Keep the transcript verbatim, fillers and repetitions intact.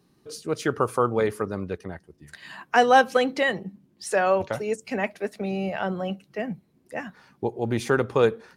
What's, what's your preferred way for them to connect with you? I love LinkedIn. So okay. please connect with me on LinkedIn. Yeah. We'll, we'll be sure to put